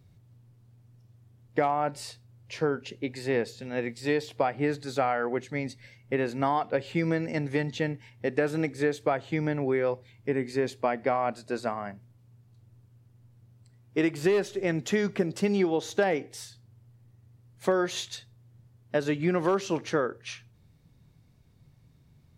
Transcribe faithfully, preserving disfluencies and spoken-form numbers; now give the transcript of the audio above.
God's church exists, and it exists by His desire, which means it is not a human invention. It doesn't exist by human will. It exists by God's design. It exists in two continual states. First, as a universal church.